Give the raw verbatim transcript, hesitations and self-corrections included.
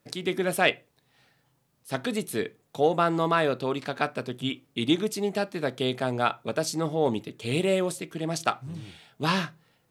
聞いてください。昨日交番の前を通りかかった時、入り口に立ってた警官が私の方を見て敬礼をしてくれました、うん、わあ